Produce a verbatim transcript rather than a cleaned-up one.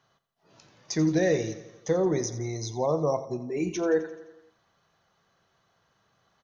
Today, tourism is one of the major economic activities in the city.